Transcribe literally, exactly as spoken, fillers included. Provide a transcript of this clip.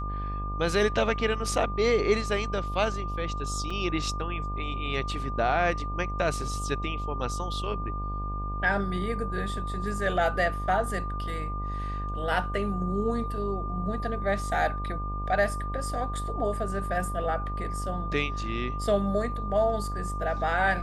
Mas aí ele estava querendo saber, eles ainda fazem festa sim? Eles estão em, em- em atividade? Como é que tá? Você tem informação sobre? Amigo, deixa eu te dizer, lá deve fazer, porque lá tem muito, muito aniversário, porque parece que o pessoal acostumou a fazer festa lá, porque eles são, Entendi. são muito bons com esse trabalho.